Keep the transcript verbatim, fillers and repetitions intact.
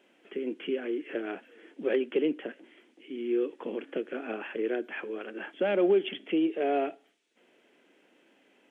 intii ay wacyigelinta iyo ka hortaga xayiraadda xawaaladaha saara way jirtay